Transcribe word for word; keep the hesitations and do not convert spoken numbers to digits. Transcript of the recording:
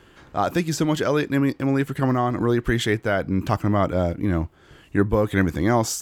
Uh, thank you so much, Elliot and Emily, for coming on. I really appreciate that and talking about, uh, you know, your book and everything else.